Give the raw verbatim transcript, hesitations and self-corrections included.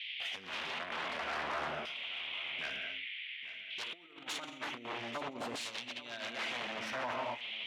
يقول المصنف أبو زكريا يحيى بن شرف